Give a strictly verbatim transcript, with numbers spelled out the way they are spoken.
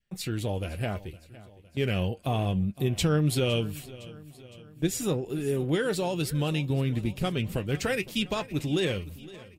sponsors all that happy. You know, um, in terms of this is a where is all this money going to be coming from? They're trying to keep up with Liv